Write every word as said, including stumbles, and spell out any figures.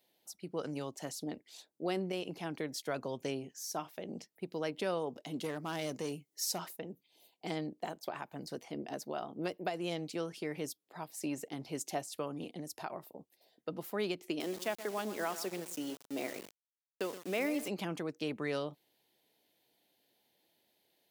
People in the Old Testament, when they encountered struggle, they softened. People like Job and Jeremiah, they softened. And that's what happens with him as well. By the end, you'll hear his prophecies and his testimony, and it's powerful. But before you get to the end of chapter one, you're also going to see Mary. So Mary's encounter with Gabriel